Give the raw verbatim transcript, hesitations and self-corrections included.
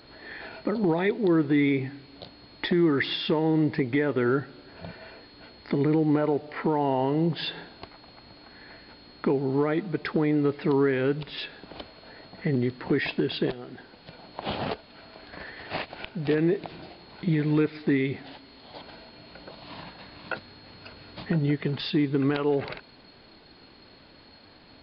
But right where the two are sewn together, the little metal prongs go right between the threads, and you push this in. Then you lift the, and you can see the metal